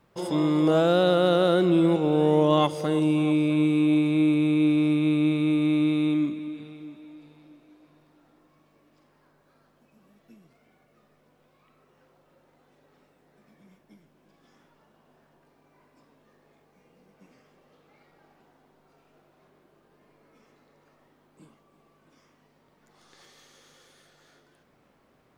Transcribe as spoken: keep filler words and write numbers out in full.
الرحمن الرحيم